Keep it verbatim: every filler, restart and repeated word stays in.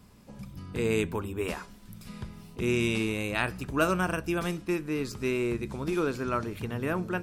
eh, Polibea. Eh, articulado narrativamente desde, de, como digo, desde la originalidad de un plan